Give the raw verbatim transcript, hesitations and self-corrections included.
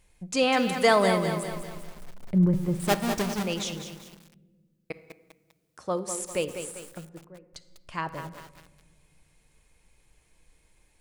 Damned villains! And with the sudden detonation, close space of the great cabin.